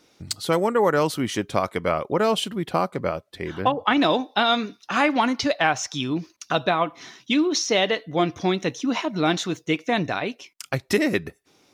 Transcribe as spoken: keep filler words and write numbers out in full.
So I wonder what else we should talk about. What else should we talk about, Tabin? Oh, I know. Um, I wanted to ask you about, you said at one point that you had lunch with Dick Van Dyke. I did.